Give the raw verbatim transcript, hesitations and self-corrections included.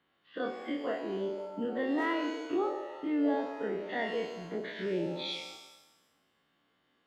Subsequently, the line proved serious on target book range.